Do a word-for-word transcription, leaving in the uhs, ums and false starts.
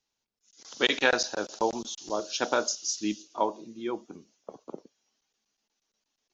Quakers have homes while shepherds sleep out in the open.